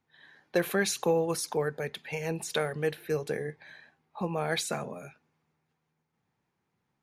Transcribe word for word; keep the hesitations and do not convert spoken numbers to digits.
Their first goal was scored by Japan star midfielder Homare Sawa.